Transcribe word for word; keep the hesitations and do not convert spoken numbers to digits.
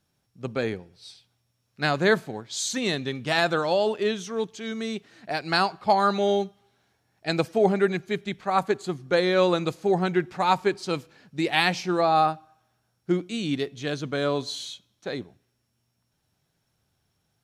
the Baals. Now therefore, send and gather all Israel to me at Mount Carmel, and the four hundred fifty prophets of Baal and the four hundred prophets of the Asherah who eat at Jezebel's table.